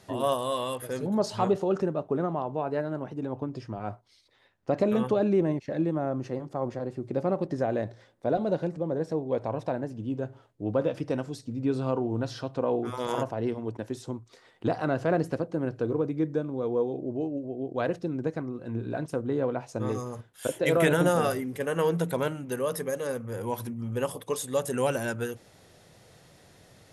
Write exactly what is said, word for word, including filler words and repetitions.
اه اه بس هم فهمت اصحابي، فهمت. فقلت نبقى كلنا مع بعض يعني، انا الوحيد اللي ما كنتش معاهم. فكلمته اه. قال لي مش قال لي ما مش هينفع ومش عارف ايه وكده، فانا كنت زعلان. فلما دخلت بقى مدرسه واتعرفت على ناس جديده، وبدا في تنافس جديد يظهر وناس شاطره اه. وتتعرف عليهم وتنافسهم، لا انا فعلا استفدت من التجربه دي جدا، و... و... و... و... وعرفت ان ده كان الانسب ليا والاحسن ليا. اه. فانت ايه يمكن رايك انا انت؟ يمكن انا وانت كمان دلوقتي بقينا ب- واخد بناخد كورس دلوقتي اللي هو